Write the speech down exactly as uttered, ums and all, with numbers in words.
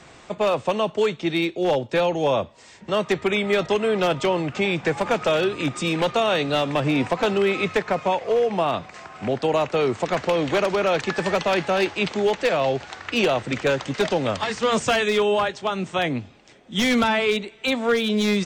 Apa whanapoi kiri o Aotearoa. Nā te Premier tonu nā John Key te whakatau i tīmata e ngā mahi whakanui i te kapa oma. Mō tō rātou whakapau wera wera ki te whakataitai ipu o te ao i Afrika ki te tonga. I just want to say to the All Whites one thing. You made every news